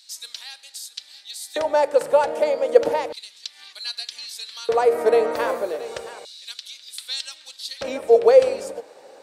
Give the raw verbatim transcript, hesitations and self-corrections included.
Still mad because God came and you're packing it. But now that he's in my life, it ain't happening. And I'm getting fed up with your evil ways.